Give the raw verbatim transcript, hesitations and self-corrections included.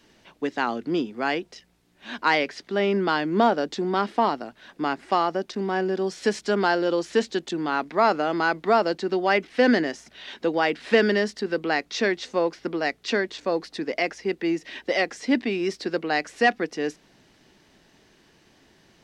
without me, right? I explained my mother to my father, my father to my little sister, my little sister to my brother, my brother to the white feminists, the white feminists to the black church folks, the black church folks to the ex-hippies, the ex-hippies to the black separatists.